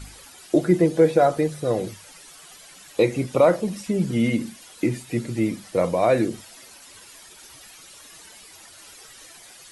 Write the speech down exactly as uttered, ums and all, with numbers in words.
O que tem que prestar atenção é que para conseguir esse tipo de trabalho,